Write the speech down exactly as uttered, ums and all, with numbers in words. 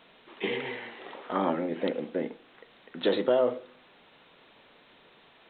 Oh, let me think, let me think. Jesse Powell?